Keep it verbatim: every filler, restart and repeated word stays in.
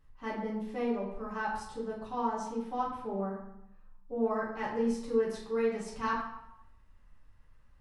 had been fatal perhaps to the cause he fought for, or at least to its greatest cap